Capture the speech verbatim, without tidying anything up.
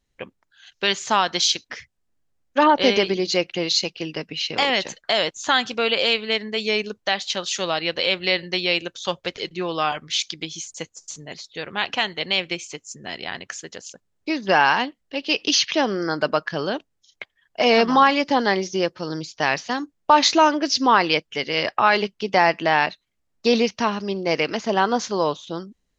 Böyle sade şık. Rahat Ee, edebilecekleri şekilde bir şey evet, olacak. evet. Sanki böyle evlerinde yayılıp ders çalışıyorlar ya da evlerinde yayılıp sohbet ediyorlarmış gibi hissetsinler istiyorum. Ha, kendilerini evde hissetsinler yani kısacası. Güzel. Peki iş planına da bakalım. Ee, Tamam. maliyet analizi yapalım istersen. Başlangıç maliyetleri, aylık giderler, gelir tahminleri mesela nasıl olsun?